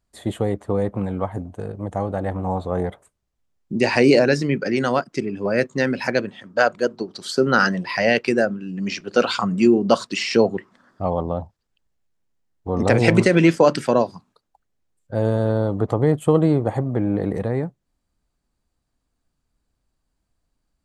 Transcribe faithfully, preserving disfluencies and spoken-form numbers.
في شوية هوايات من الواحد متعود عليها من هو صغير. دي حقيقة، لازم يبقى لينا وقت للهوايات، نعمل حاجة بنحبها بجد وتفصلنا عن الحياة كده اللي مش بترحم دي وضغط الشغل. اه والله. انت بتحب والله. تعمل ايه في وقت فراغك؟ أه بطبيعة شغلي بحب ال- القراية.